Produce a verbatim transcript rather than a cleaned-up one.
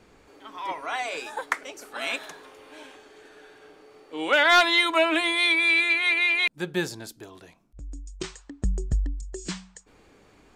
All right. Thanks, Frank. Well, you believe... The business building.